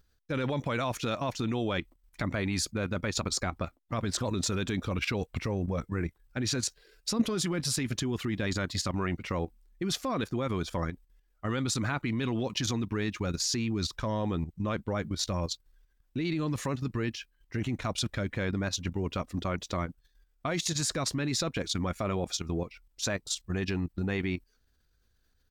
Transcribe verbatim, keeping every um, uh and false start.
And at one point after after the Norway campaign, he's they're, they're based up at Scapa, up in Scotland, so they're doing kind of short patrol work, really. And he says, sometimes we went to sea for two or three days anti-submarine patrol. It was fun if the weather was fine. I remember some happy middle watches on the bridge where the sea was calm and night bright with stars. Leaning on the front of the bridge, drinking cups of cocoa the messenger brought up from time to time. I used to discuss many subjects with my fellow officer of the watch. Sex, religion, the Navy.